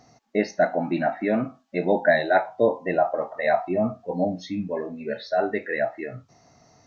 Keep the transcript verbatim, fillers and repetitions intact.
Esta combinación evoca el acto de la procreación como un símbolo universal de creación.